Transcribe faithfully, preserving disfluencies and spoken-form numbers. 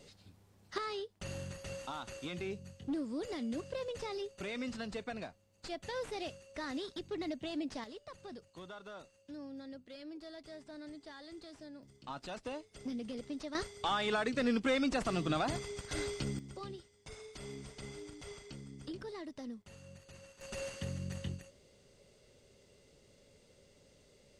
Hi. ఆ ఏంటి? నువ్వు నన్ను ప్రేమించాలి. ప్రేమించనని చెప్పానుగా. చెప్పావు సరే, కానీ ఇప్పుడు నన్ను ప్రేమించాలి, తప్పదు. కుదరదు. నువ్వు నన్ను ప్రేమించేలా చేస్తానని ఛాలెంజ్ చేశాను. ఆ చేస్తే నన్ను గెలిపించవా? ఆ ఇలా అడిగితే నిన్ను ప్రేమించేస్తాను అనుకున్నావా? పోనీ ఇంకోలా అడుగుతాను.